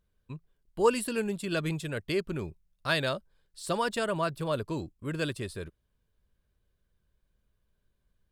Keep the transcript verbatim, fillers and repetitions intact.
పోలీసుల నుంచి లభించిన టేపును ఆయన సమాచార మాధ్యమాలకు విడుదల చేశారు.